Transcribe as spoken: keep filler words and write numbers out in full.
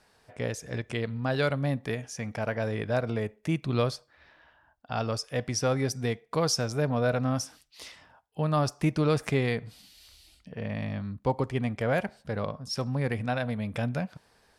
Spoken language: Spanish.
que es el que mayormente se encarga de darle títulos a los episodios de Cosas de Modernos. Unos títulos que eh, poco tienen que ver, pero son muy originales, a mí me encantan.